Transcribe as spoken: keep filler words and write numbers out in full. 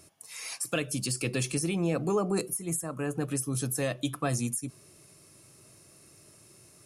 С практической точки зрения было бы целесообразно прислушаться и к позиции